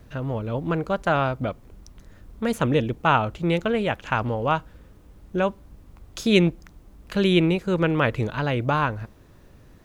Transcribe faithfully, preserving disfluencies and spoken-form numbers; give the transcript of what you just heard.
หาหมอแล้วมันก็จะแบบไม่สำเร็จหรือเปล่าทีนี้ก็เลยอยากถามหมอว่าแล้วคลีนคลีนนี่คือมันหมายถึงอะไรบ้างครับ